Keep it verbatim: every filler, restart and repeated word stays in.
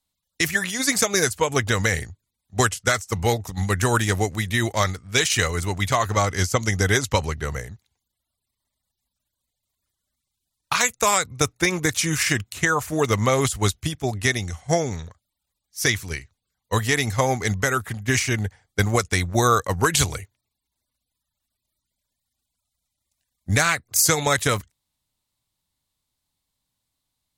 if you're using something that's public domain, which that's the bulk majority of what we do on this show, is what we talk about is something that is public domain. I thought the thing that you should care for the most was people getting home safely or getting home in better condition than what they were originally. Not so much of